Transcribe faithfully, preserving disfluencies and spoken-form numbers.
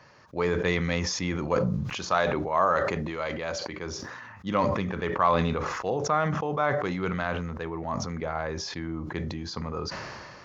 way that they may see what Josiah DeGuara could do, I guess, because you don't think that they probably need a full-time fullback, but you would imagine that they would want some guys who could do some of those